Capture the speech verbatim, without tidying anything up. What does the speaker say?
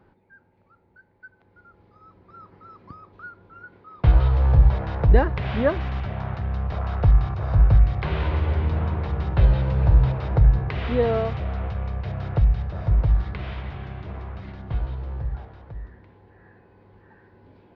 Dah, diam. Ya.